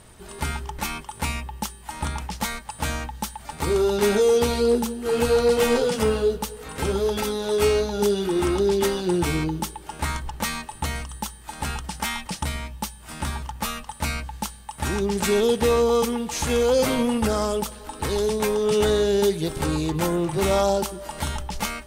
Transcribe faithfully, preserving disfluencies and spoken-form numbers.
Urgedor cerul înalt, Eule, e primul brad